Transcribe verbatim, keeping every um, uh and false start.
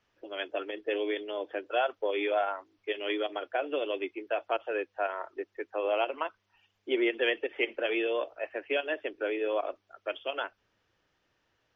fundamentalmente el gobierno central, pues iba que nos iba marcando en las distintas fases de, esta, de este estado de alarma. Y evidentemente siempre ha habido excepciones, siempre ha habido personas